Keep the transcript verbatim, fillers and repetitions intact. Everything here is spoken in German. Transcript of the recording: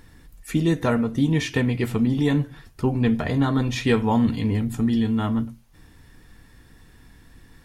Viele dalmatinisch-stämmige Familien trugen den Beinamen Schiavone in ihrem Familiennamen.